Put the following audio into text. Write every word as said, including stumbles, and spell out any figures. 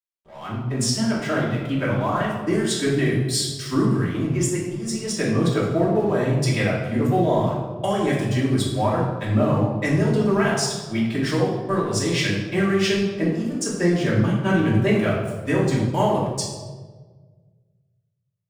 On, instead of trying to keep it alive, there's good news. True Green is the easiest and most affordable way to get a beautiful lawn. All you have to do is water and mow, and they'll do the rest. Weed control, fertilization, aeration, and even some things you might not even think of. They'll do all of it.